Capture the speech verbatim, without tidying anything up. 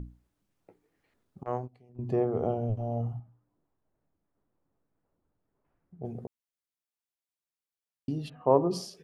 ممكن تبقى مفيش خالص.